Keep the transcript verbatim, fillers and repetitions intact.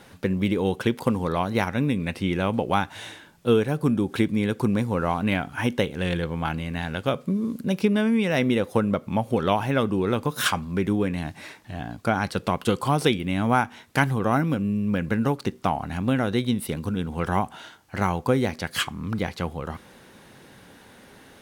เป็นวิดีโอคลิปคนหัวเราะยาวตั้งหนึ่งนาทีแล้วบอกว่าเออถ้าคุณดูคลิปนี้แล้วคุณไม่หัวเราะเนี่ยให้เตะเลยเลยประมาณนี้นะแล้วก็ในคลิปนั้นไม่มีอะไรมีแต่คนแบบมาหัวเราะให้เราดูแล้วเราก็ขำไปด้วยนะฮะก็อาจจะตอบโจทย์ข้อสี่เนี่ยว่าการหัวเราะเหมือนเหมือนเป็นโรคติดต่อนะเมื่อเราได้ยินเสียงคนอื่นหัวเราะเราก็อยากจะขำอยากจะหัวเราะ